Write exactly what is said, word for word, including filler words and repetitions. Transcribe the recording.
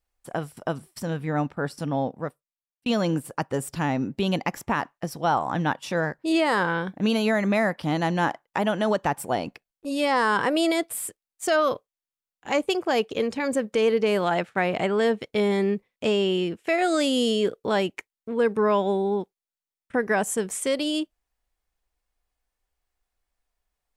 of, of some of your own personal re- feelings at this time, being an expat as well. I'm not sure. Yeah. I mean, you're an American. I'm not, I don't know what that's like. Yeah. I mean, it's, so I think like in terms of day-to-day life, right? I live in a fairly like liberal, progressive city.